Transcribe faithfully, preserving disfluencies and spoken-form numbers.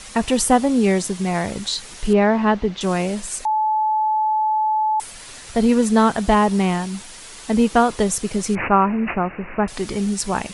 After seven years of marriage, Pierre had the joyous that he was not a bad man, and he felt this because he saw himself reflected in his wife.